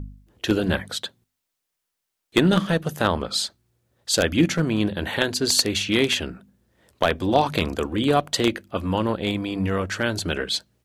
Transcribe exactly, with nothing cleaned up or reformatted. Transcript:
to the next. In the hypothalamus, sibutramine enhances satiation by blocking the reuptake of monoamine neurotransmitters